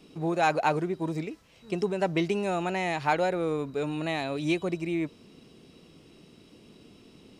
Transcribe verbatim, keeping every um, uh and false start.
बहुत आगु भी करूली किंतु बिल्डिंग माने हार्डवेयर माने ये करी